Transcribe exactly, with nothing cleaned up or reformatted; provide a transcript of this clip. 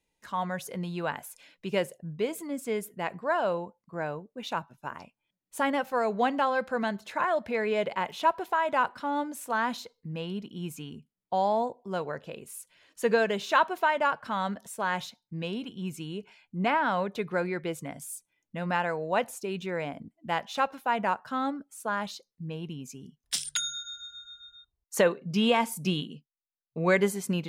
commerce in the U S because businesses that grow, grow with Shopify. Sign up for a one dollar per month trial period at shopify.com slash made easy, all lowercase. So go to shopify.com slash made easy now to grow your business, no matter what stage you're in. That's shopify.com slash made easy. So D S D, where does this need to